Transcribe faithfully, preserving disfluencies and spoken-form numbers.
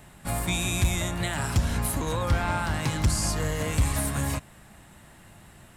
Fear now, for I am safe.